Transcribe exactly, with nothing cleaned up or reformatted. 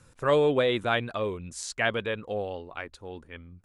Throw away thine own, scabbard and all, I told him.